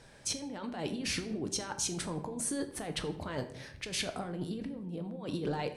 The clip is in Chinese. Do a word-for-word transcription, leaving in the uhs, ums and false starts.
千两百一十五家新创公司在筹款，这是二零一六年末以来